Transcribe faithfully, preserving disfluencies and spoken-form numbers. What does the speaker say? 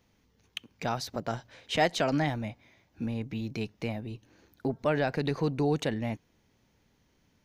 क्या पता, शायद चढ़ना है हमें, मे बी देखते हैं। अभी ऊपर जाके देखो दो चल रहे हैं।